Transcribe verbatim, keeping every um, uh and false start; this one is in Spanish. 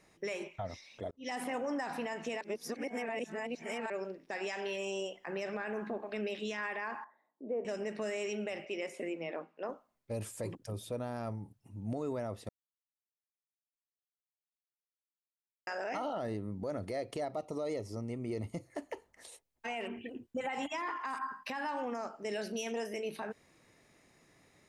ley. Claro, claro. Y la segunda, financiera, me preguntaría a mi, a mi hermano un poco que me guiara de dónde poder invertir ese dinero, ¿no? Perfecto, suena muy buena opción. ¿Eh? Ah, bueno, queda, queda pasta todavía, si son diez millones. A ver, le daría a cada uno de los miembros de mi familia